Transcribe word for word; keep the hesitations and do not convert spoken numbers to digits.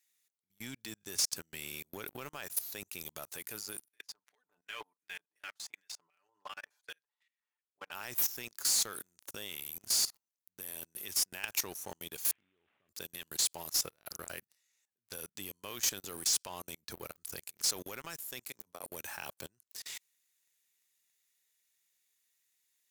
you did this to me. What what am I thinking about that? Because it, it's important to note that I've seen this in my own life, that when I think certain things, then it's natural for me to feel something in response to that, right? The the emotions are responding to what I'm thinking. So what am I thinking about what happened?